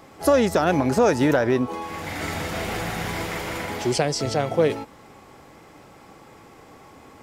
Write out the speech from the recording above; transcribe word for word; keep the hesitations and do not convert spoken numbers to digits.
做移转的猛兽级来宾。竹山行善会